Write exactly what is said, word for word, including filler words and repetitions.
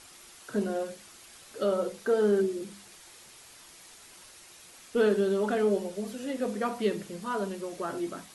可能呃更对对对，我感觉我们公司是一个比较扁平化的那种管理吧。